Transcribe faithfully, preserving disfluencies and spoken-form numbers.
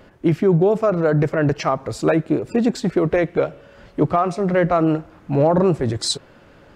If you go for uh, different chapters, like uh, physics, if you take, uh, you concentrate on modern physics.